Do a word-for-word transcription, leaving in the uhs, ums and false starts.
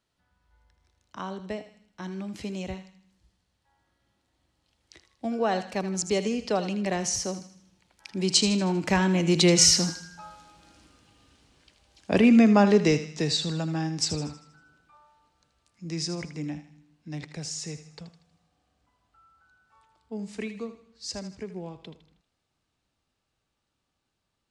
Albe a non finire. Un welcome sbiadito all'ingresso, vicino un cane di gesso. Rime maledette sulla mensola, disordine nel cassetto. Un frigo sempre vuoto.